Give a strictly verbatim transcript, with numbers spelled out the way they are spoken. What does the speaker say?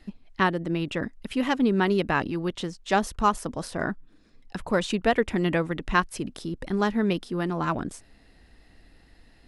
added the Major. "If you have any money about you, which is just possible, sir, of course you'd better turn it over to Patsy to keep and let her make you an allowance."